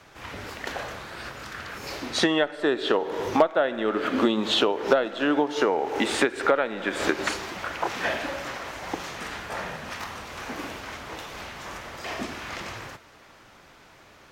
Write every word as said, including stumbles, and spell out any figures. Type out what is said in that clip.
新約聖書マタイによる福音書だいじゅうご章いち節からにじゅっ節。